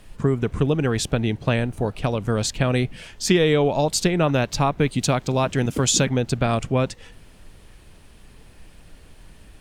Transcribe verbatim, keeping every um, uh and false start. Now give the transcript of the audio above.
approved the preliminary spending plan for Calaveras County. C A O Altstein, on that topic, you talked a lot during the first segment about what